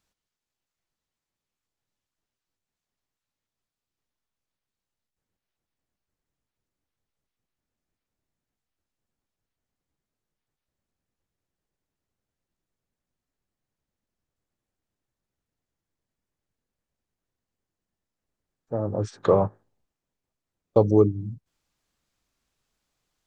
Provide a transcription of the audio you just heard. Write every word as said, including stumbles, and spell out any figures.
فاهم قصدك اه. طب وال